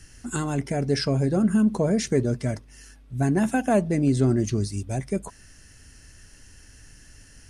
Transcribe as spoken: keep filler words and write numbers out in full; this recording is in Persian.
عملکرد شاهدان هم کاهش پیدا کرد و نه فقط به میزان جزئی بلکه